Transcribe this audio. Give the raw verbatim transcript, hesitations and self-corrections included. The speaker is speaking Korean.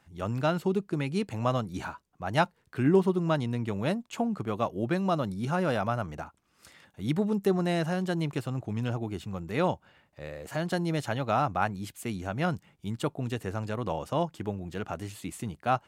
연간 소득 금액이 백만 원 이하, 만약 근로소득만 있는 경우엔 총 급여가 오백만 원 이하여야만 합니다. 이 부분 때문에 사연자님께서는 고민을 하고 계신 건데요. 에, 사연자님의 자녀가 만 이십 세 이하면 인적공제 대상자로 넣어서 기본공제를 받으실 수 있으니까